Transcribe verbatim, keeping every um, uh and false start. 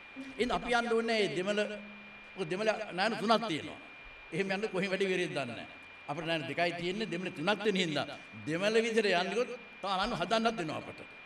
ඉතින් අපි යන්න ඕනේ දෙමළ දෙමළ නෑන තුනක් තියෙනවා. එහෙම යන්න කොහෙන් වැඩි වෙරෙද්ද දන්නේ නැහැ. අපිට නෑන දෙකයි තියෙන්නේ දෙමළ තුනක් වෙන හින්දා දෙමළ විදිහට යන්නකොත් තාම හදන්නත් වෙනවා අපට.